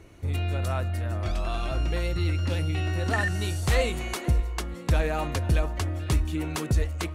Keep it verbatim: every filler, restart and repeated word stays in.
एक राजा मेरी कहीं रानी। गया मैं क्लब, दिखी मुझे एक